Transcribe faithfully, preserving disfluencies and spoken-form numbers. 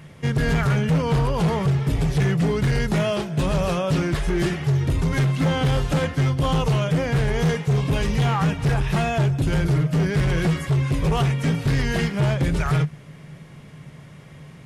عيون جيبولي نظارتي متلفت ما رأيت ضيعت حتى البيت رحت فيها انعم